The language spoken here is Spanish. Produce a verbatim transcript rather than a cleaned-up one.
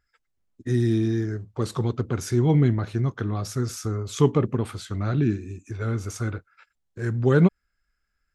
Y pues como te percibo, me imagino que lo haces eh, súper profesional y, y debes de ser eh, bueno